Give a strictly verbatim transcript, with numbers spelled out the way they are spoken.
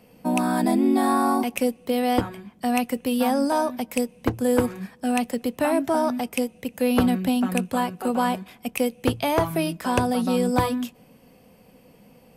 Wanna know? I could be red, um, or I could be yellow, I could be blue, or I could be purple, I could be green or pink or black or white. I could be every color you like.